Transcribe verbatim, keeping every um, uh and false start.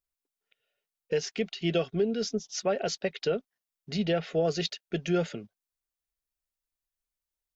Es gibt jedoch mindestens zwei Aspekte, die der Vorsicht bedürfen.